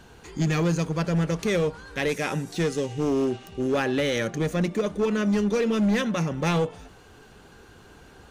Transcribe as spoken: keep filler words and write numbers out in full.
inaweza kupata matokeo katika mchezo huu wa leo. Tumefanikiwa kuona miongoni mwa miamba ambao